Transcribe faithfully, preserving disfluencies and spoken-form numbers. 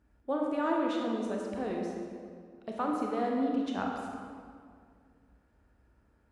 One of the Irish hens, I suppose. I fancy they're needy chaps.